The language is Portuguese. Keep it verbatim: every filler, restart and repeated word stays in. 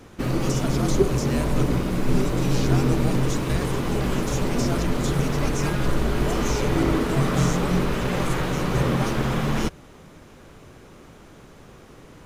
Essa já sua reserva, link já no bônus prévio, comente sua mensagem no seguinte WhatsApp.